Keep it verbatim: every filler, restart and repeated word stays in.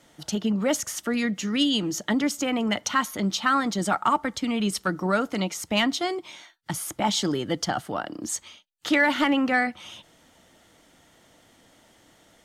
taking risks for your dreams, understanding that tests and challenges are opportunities for growth and expansion, especially the tough ones. Kira Henninger